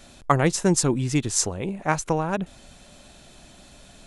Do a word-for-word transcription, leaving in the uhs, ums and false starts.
"Are knights then so easy to slay?" asked the lad.